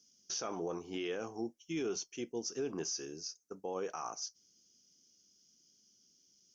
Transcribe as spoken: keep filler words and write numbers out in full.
"Someone here who cures people's illnesses?" the boy asked.